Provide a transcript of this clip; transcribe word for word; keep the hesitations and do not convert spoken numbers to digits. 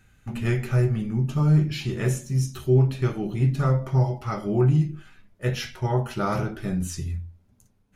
Dum kelkaj minutoj ŝi estis tro terurita por paroli, eĉ por klare pensi.